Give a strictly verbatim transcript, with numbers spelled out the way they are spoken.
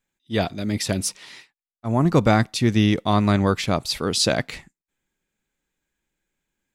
Yeah, that makes sense. I want to go back to the online workshops for a sec.